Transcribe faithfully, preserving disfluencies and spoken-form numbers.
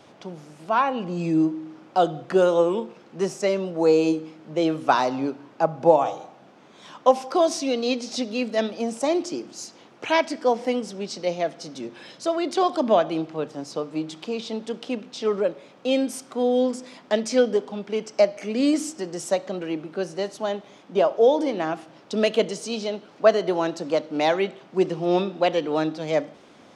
to value a girl the same way they value a boy. Of course, you need to give them incentives, practical things which they have to do. So we talk about the importance of education to keep children in schools until they complete at least the secondary, because that's when they are old enough to make a decision whether they want to get married, with whom, whether they want to have